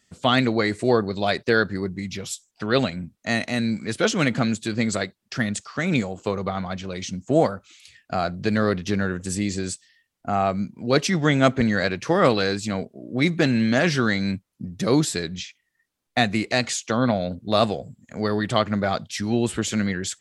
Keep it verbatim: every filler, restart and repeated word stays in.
find a way forward with light therapy would be just thrilling. And, and especially when it comes to things like transcranial photobiomodulation for uh, the neurodegenerative diseases. Um, what you bring up in your editorial is, you know, we've been measuring dosage at the external level, where we're talking about joules per centimeter